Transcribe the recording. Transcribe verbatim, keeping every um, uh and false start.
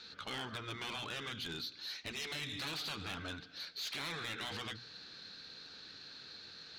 carved in the metal images, and he made dust of them and scattered it over the